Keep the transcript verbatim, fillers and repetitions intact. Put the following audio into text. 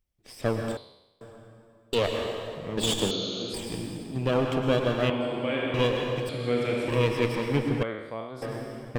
صوت in der Autobahn dann ein beziehungsweise als wir sechs Minuten vorbeigefahren ist,